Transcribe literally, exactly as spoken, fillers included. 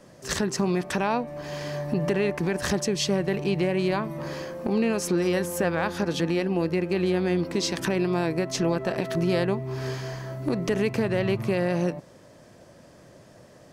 دخلتهم يقراو، الدري الكبير دخلته بالشهاده الاداريه، ومنين وصل ليا للسبعه خرج ليا المدير قال لي ما يمكنش يقرا الا ما قادش الوثائق ديالو، والدري كذلك